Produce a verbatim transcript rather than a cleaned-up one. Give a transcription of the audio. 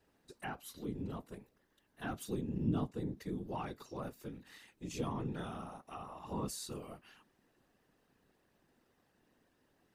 absolutely nothing. Absolutely nothing to Wycliffe and John uh, uh, Huss or